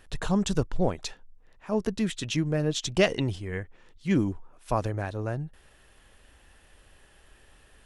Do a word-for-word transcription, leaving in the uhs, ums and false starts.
To come to the point, how the deuce did you manage to get in here, you, Father Madeleine?"